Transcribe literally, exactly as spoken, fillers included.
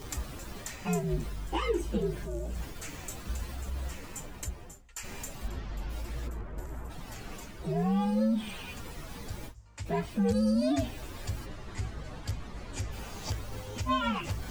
And that's pretty cool. Yay. Referee. Ah,